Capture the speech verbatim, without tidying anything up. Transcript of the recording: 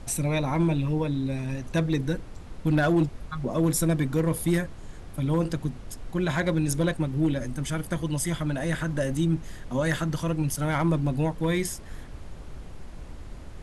الثانويه العامه اللي هو ال- التابلت ده. كنا اول واول سنه بتجرب فيها، فاللي هو انت كنت كل حاجه بالنسبه لك مجهوله، انت مش عارف تاخد نصيحه من اي حد قديم او اي حد خرج من ثانويه عامه بمجموع كويس.